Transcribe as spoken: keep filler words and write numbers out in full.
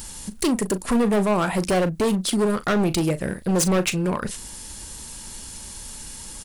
think that the Queen of Navarre had got a big Huguenot army together and was marching north.